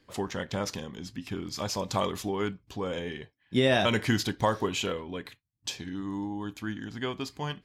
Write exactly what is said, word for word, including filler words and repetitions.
four-track Tascam is because I saw Tyler Floyd play yeah. an acoustic Parkway show like two or three years ago at this point.